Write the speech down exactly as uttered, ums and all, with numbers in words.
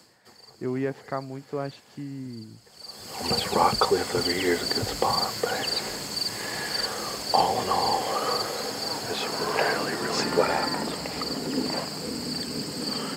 eu ia ficar muito, acho que... This rock cliff over here is a good spot, but all in all, it's really, really what happens.